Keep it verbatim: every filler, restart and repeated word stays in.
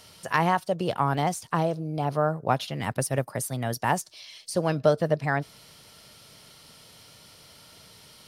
I have to be honest, I have never watched an episode of Chrisley Knows Best. So when both of the parents